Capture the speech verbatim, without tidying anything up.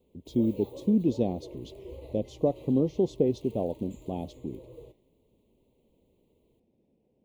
to the two disasters that struck commercial space development last week.